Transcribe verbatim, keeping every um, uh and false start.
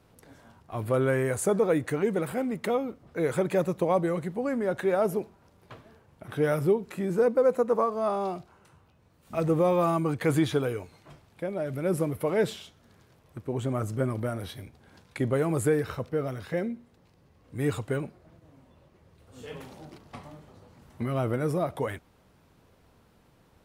אבל הסדר העיקרי, ולכן עיקר, לכן קריאת התורה ביום הכיפורים היא הקריאה הזו. הקריאה הזו, כי זה באמת הדבר, ה... הדבר המרכזי של היום. כן, אבן עזרא מפרש, זה פירוש שמעצבן הרבה אנשים. כי ביום הזה יכפר עליכם, מי יכפר? אומר אבן עזרא, הכהן.